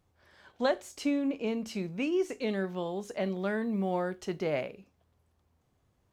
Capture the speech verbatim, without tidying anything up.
Let's tune into these intervals and learn more today.